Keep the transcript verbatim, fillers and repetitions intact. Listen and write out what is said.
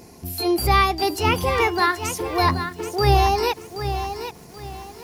Inside the Jack in the Box, well, will it